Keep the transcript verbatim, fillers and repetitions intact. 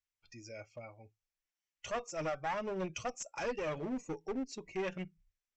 diese Erfahrung. Trotz aller Warnungen, trotz all der Rufe umzukehren,